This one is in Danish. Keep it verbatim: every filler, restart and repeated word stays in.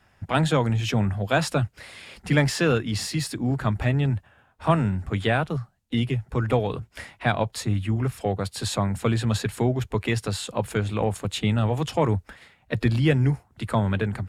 Brancheorganisationen HORESTA, de lancerede i sidste uge kampagnen Hånden på hjertet, ikke på låret, her op til julefrokostsæsonen, for ligesom at sætte fokus på gæsters opførsel over for tjenere. Hvorfor tror du, at det lige er nu, de kommer med den kampagne?